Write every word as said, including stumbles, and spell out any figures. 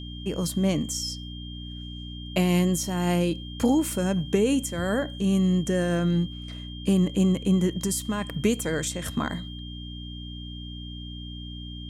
als mens. En zij proeven beter in de, in, in, in de, de smaak bitter, zeg maar.